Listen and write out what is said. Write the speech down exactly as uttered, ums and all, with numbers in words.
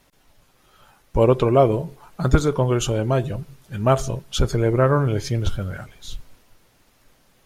Por otro lado, antes del Congreso de Mayo, en marzo, se celebraron elecciones generales.